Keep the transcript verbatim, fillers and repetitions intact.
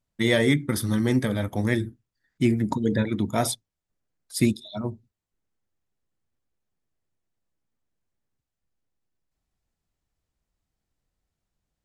Voy a ir personalmente a hablar con él y comentarle tu caso. Sí, claro.